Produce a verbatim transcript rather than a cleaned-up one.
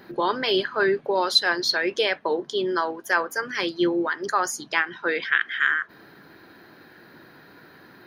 如果未去過上水嘅寶劍路就真係要搵個時間去行下